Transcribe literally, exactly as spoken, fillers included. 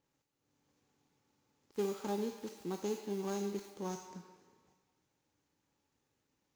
телохранитель смотреть онлайн бесплатно